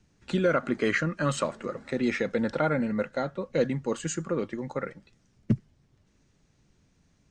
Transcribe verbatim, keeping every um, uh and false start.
Killer Application è un software che riesce a penetrare nel mercato e ad imporsi sui prodotti concorrenti.